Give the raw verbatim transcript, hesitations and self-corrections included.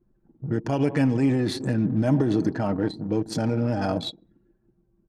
Republican leaders and members of the Congress, both Senate and the House,